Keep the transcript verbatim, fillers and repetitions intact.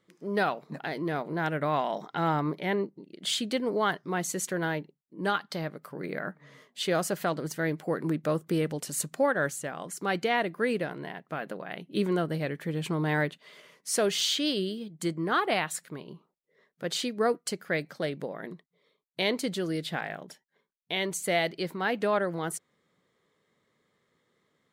No, no, I, no, not at all. Um, and she didn't want my sister and I not to have a career. She also felt it was very important we'd both be able to support ourselves. My dad agreed on that, by the way, even though they had a traditional marriage. So she did not ask me, but she wrote to Craig Claiborne and to Julia Child and said, if my daughter wants